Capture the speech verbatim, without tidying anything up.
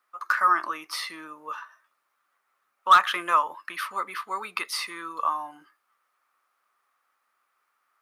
currently to, well actually no, before before we get to um,